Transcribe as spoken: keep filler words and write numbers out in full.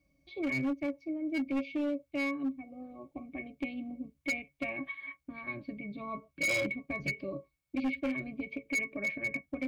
আমি চাচ্ছিলাম যে দেশে একটা ভালো কোম্পানিতে এই মুহূর্তে একটা আহ যদি জব ঢোকা যেত, বিশেষ করে আমি যে সেক্টরে পড়াশোনাটা করে